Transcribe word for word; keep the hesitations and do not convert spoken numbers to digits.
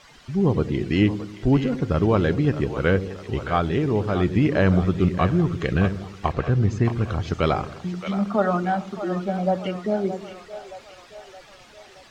සුබ අවදියේදී පූජාට දරුවා ලැබී ඇති අතර ඒ කාලයේ රෝහලේදී ඇය මුහුදුන් අභියෝග ගැන අපට මෙසේ ප්‍රකාශ කළා. කොරෝනා සිදුවන එක්ක